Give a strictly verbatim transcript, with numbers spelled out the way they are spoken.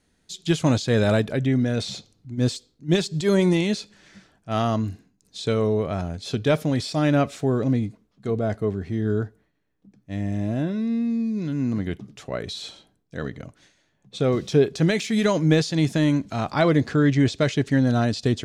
Just want to say that I, I do miss miss miss doing these. Um, so uh, so definitely sign up for. Let me go back over here, and let me go twice. There we go. So to to make sure you don't miss anything, uh, I would encourage you, especially if you're in the United States